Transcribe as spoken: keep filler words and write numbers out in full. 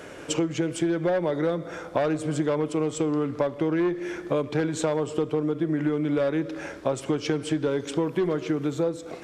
წყობის შემცირებაა, მაგრამ არის მისი გამოწონასწორებელი ფაქტორი, მთელი სამას ოცდათორმეტი მილიონი ლარით, ასე თქვა, შემცირდა ექსპორტი, მაშინ, როდესაც